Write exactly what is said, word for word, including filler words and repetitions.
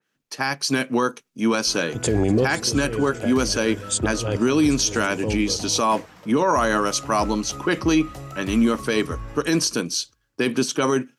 Tax Network U S A. Tax Network U S A has brilliant strategies to solve your I R S problems quickly and in your favor. For instance, they've discovered